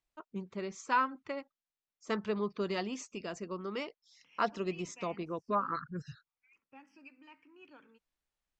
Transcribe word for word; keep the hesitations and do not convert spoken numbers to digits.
interessante, sempre molto realistica, secondo me, altro che Sì, distopico. penso, Qua penso che Black Mirror mi